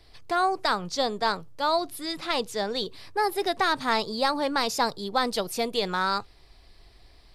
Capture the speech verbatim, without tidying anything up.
高档震荡，高姿态整理，那这个大盘一样会迈向一万九千点吗？